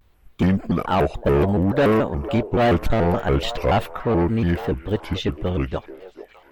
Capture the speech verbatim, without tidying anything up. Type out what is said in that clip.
dienten auch Bermuda und Gibraltar als Strafkolonie für britische Bürger.